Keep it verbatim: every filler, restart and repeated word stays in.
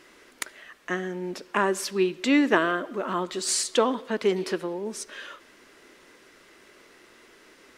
And as we do that, I'll just stop at intervals.